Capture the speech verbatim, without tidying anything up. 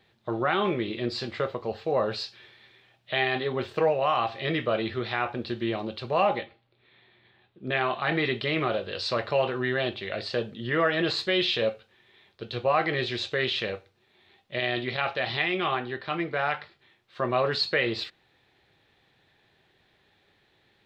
around me in centrifugal force, and it would throw off anybody who happened to be on the toboggan. Now, I made a game out of this, so I called it re-entry. I said, you are in a spaceship, the toboggan is your spaceship, and you have to hang on. You're coming back from outer space.